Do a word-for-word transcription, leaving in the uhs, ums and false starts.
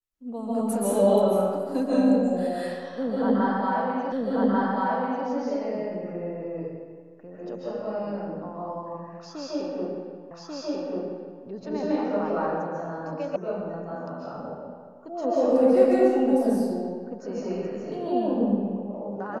뭐, 뭐, 그치, 그치, 뭐, 맞아. 그치. 응, 나, 나를 응. 사실, 나를 사실은 그, 그 조금, 어, 혹시 그, 혹시 그, 요즘에 그렇게 많이 있잖아. 투게더 본다던가, 뭐. 그치, 어, 그거 되게 되게 궁금했었어. 궁금했었어. 그치. 그치, 그치. 응. 어, 어,